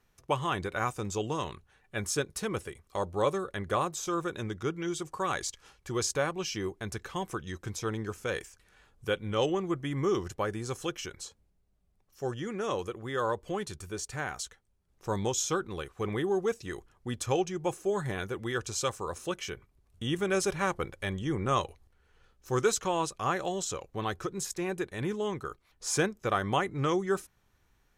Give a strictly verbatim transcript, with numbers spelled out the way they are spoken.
behind at Athens alone, and sent Timothy, our brother and God's servant in the good news of Christ, to establish you and to comfort you concerning your faith, that no one would be moved by these afflictions. For you know that we are appointed to this task. For most certainly, when we were with you, we told you beforehand that we are to suffer affliction, even as it happened, and you know. For this cause I also, when I couldn't stand it any longer, sent that I might know your